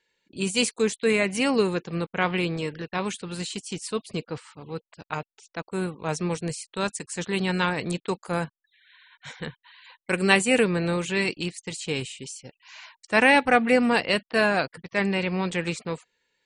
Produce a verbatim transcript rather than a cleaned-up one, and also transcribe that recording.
И здесь кое-что я делаю в этом направлении для того, чтобы защитить собственников вот от такой возможной ситуации. К сожалению, она не только прогнозируемая, но уже и встречающаяся. Вторая проблема – это капитальный ремонт жилищного